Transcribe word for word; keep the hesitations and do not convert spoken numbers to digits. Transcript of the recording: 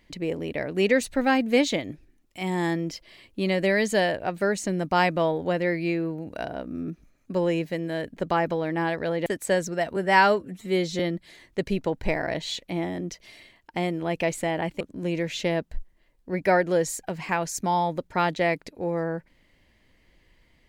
to be a leader. Leaders provide vision. And, you know, there is a, a verse in the Bible, whether you um, believe in the, the Bible or not, it really does. It says that without vision, the people perish. And, and like I said, I think leadership, regardless of how small the project or